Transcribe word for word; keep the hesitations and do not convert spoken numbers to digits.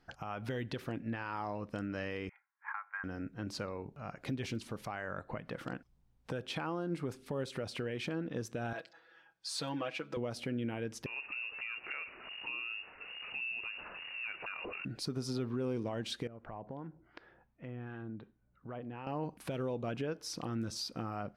uh, very different now than they have been. And, and so uh, conditions for fire are quite different. The challenge with forest restoration is that so much of the Western United States. So this is a really large-scale problem. And right now, federal budgets on this uh,